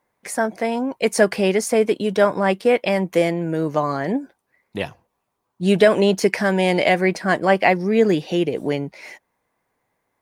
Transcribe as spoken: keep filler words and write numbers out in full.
something, it's okay to say that you don't like it and then move on. Yeah. You don't need to come in every time. Like, I really hate it when